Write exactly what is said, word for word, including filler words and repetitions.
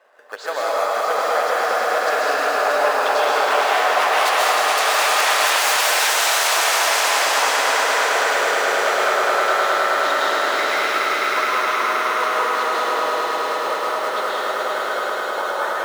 Priscilla.